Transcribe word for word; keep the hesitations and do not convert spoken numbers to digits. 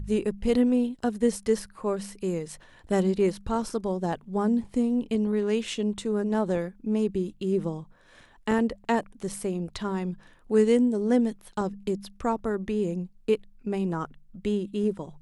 The epitome of this discourse is that it is possible that one thing in relation to another may be evil, and at the same time, within the limits of its proper being, it may not be evil.